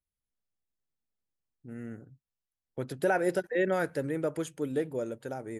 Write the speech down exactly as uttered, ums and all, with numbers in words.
امم كنت بتلعب ايه؟ طيب ايه نوع التمرين بقى؟ بوش بول ليج ولا بتلعب ايه؟